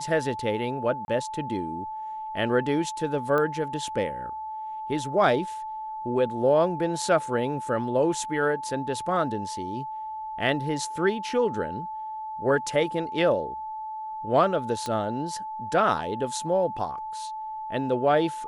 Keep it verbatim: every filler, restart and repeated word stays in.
hesitating what best to do, and reduced to the verge of despair. His wife, who had long been suffering from low spirits and despondency, and his three children were taken ill. One of the sons died of smallpox, and the wife